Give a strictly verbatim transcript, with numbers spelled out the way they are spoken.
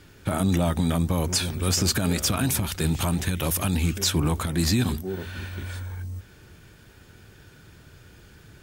Anlagen an Bord. Da ist es gar nicht so einfach, den Brandherd auf Anhieb zu lokalisieren.